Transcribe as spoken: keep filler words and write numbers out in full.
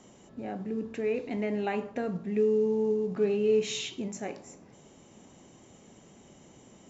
Yeah, blue drape and then lighter blue grayish insides.